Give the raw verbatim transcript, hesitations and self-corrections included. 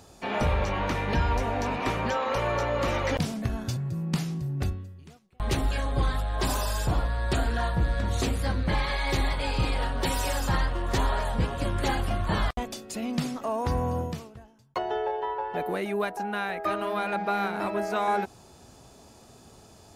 Like where you at tonight? Got no alibi. I was all